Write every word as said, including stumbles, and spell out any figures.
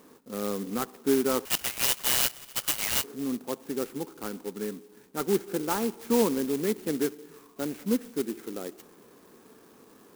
äh, Nacktbilder und trotziger Schmuck kein Problem. Na gut, vielleicht schon, wenn du Mädchen bist, dann schmückst du dich vielleicht.